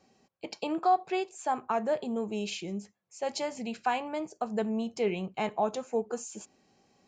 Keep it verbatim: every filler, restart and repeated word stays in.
It incorporates some other innovations such as refinements of the metering and autofocus system.